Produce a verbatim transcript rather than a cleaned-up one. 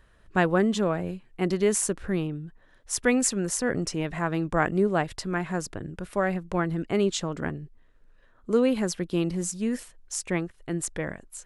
My one joy, and it is supreme, springs from the certainty of having brought new life to my husband before I have borne him any children. Louis has regained his youth, strength, and spirits.